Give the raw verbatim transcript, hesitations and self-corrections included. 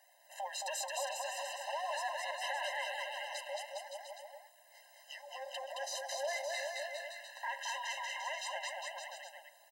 Forced us to you were told to slave. Actually, erased.